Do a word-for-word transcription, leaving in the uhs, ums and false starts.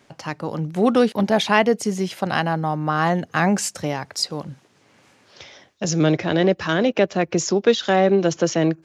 Attacke und wodurch unterscheidet sie sich von einer normalen Angstreaktion? Also man kann eine Panikattacke so beschreiben, dass das ein